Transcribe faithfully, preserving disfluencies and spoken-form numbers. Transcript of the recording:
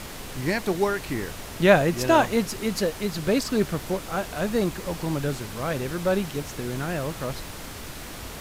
You have to work here. Yeah, it's not. Know? It's it's a it's basically a perform. I, I think Oklahoma does it right. Everybody gets their N I L across